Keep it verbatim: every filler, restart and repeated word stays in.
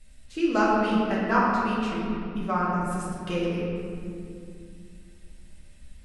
She loved me, and not Dmitri, Ivan insisted gaily.